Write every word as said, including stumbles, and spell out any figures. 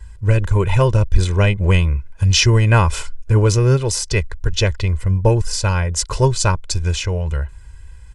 Redcoat held up his right wing, and sure enough, there was a little stick projecting from both sides close up to the shoulder.